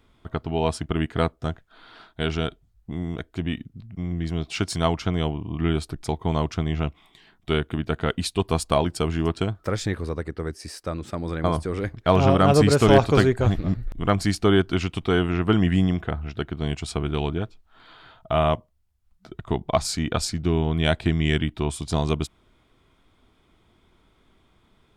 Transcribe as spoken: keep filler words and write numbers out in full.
taká to bolo asi prvýkrát, tak, je, že keby my sme všetci naučení, alebo ľudia sú tak celkovo naučení, že to je keby taká istota, stálica v živote. Strašne rýchlo za takéto veci stanú, samozrejmosťou, že? Ale že v rámci histórie, to tak, v rámci histórie, že toto je že veľmi výnimka, že takéto niečo sa vedelo diať. A ako asi, asi do nejakej miery to sociálne zabezpečenie